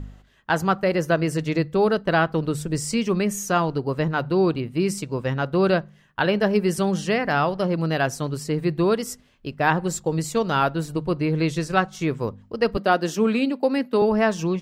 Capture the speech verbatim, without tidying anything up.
As matérias da mesa diretora tratam do subsídio mensal do governador e vice-governadora, além da revisão geral da remuneração dos servidores e cargos comissionados do Poder Legislativo. O deputado Julinho comentou o reajuste